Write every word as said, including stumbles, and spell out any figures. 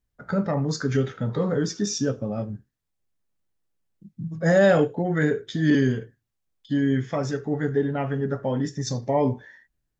Canta a música de outro cantor? Eu esqueci a palavra. É, o cover que, que fazia cover dele na Avenida Paulista, em São Paulo.